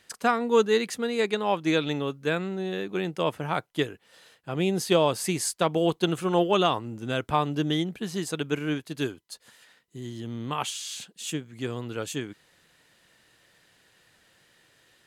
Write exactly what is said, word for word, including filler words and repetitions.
Tango, det är liksom en egen avdelning och den går inte av för hacker. Jag minns jag sista båten från Åland när pandemin precis hade brutit ut i mars tjugohundratjugo.